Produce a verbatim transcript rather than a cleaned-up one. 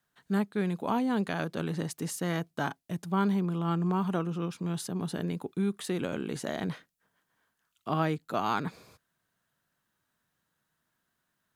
näkyy niin kuin ajankäytöllisesti se, että, että vanhemmilla on mahdollisuus myös semmoiseen niin kuin yksilölliseen aikaan.